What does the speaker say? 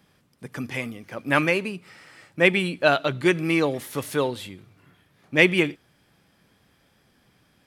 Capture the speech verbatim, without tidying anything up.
The companion cup. Now maybe, maybe uh, a good meal fulfills you. Maybe a